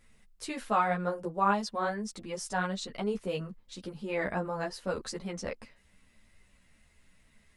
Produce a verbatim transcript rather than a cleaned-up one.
too far among the wise ones to be astonished at anything she can hear among us folks at Hintock.